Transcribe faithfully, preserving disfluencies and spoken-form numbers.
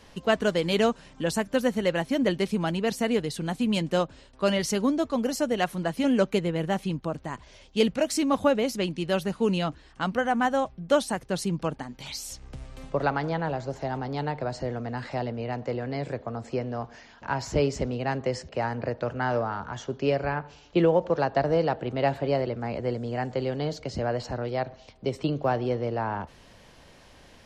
y cuatro de enero los actos de celebración del décimo aniversario de su nacimiento con el segundo congreso de la Fundación Lo que de verdad importa. Y el próximo jueves, veintidós de junio, han programado dos actos importantes. Por la mañana, a las doce de la mañana, que va a ser el homenaje al emigrante leonés, reconociendo a seis emigrantes que han retornado a, a su tierra. Y luego, por la tarde, la primera feria del, del emigrante leonés, que se va a desarrollar de cinco a diez de la